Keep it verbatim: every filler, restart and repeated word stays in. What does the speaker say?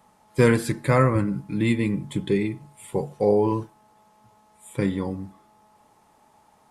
There is a caravan leaving today for Al Fayoum.